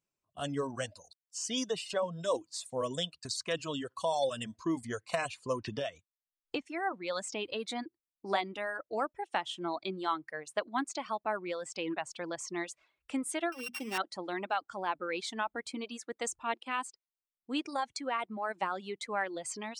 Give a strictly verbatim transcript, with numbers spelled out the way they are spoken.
on your rentals. See the show notes for a link to schedule your call and improve your cash flow today. If you're a real estate agent, lender, or professional in Yonkers that wants to help our real estate investor listeners, consider reaching out to learn about collaboration opportunities with this podcast. We'd love to add more value to our listeners